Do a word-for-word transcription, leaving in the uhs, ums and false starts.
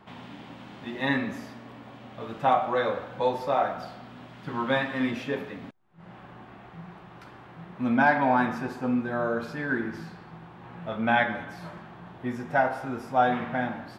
the ends of the top rail, both sides, to prevent any shifting. In the Magnaline system, there are a series of magnets. These attach to the sliding panels.